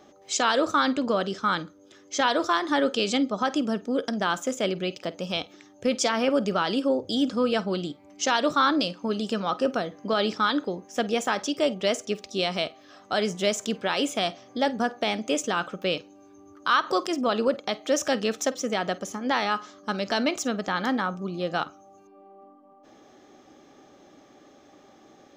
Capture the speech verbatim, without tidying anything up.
Shahrukh Khan to Gauri Khan. Shahrukh Khan her occasion बहुत ही भरपूर अंदाज से सेलिब्रेट करते हैं, फिर चाहे वो दिवाली हो, ईद हो या होली। शाहरुख खान ने होली के मौके पर गौरी खान को सब्यासाची का एक ड्रेस गिफ्ट किया है और इस ड्रेस की प्राइस है लगभग पैंतीस लाख रुपए। आपको किस बॉलीवुड एक्ट्रेस का गिफ्ट सबसे ज़्यादा पसंद आया, हमें कमेंट्स में बताना ना भूलिएगा।